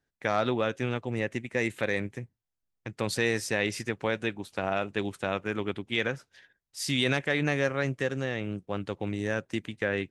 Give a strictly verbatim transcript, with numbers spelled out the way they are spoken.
Cada lugar tiene una comida típica diferente. Entonces ahí sí te puedes degustar, degustar de lo que tú quieras. Si bien acá hay una guerra interna en cuanto a comida típica y